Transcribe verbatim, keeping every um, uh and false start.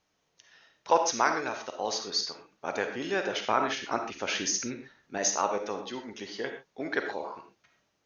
Trotz mangelhafter Ausrüstung war der Wille der spanischen Antifaschisten, meist Arbeiter und Jugendliche, ungebrochen.